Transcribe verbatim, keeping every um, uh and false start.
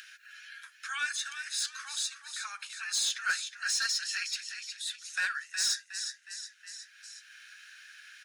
Prior to this, crossing the Carquinez Strait necessitated the use of ferries.